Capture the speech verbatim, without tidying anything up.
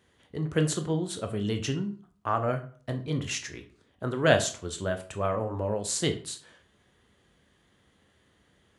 in principles of religion, honor, and industry, and the rest was left to our own moral sense.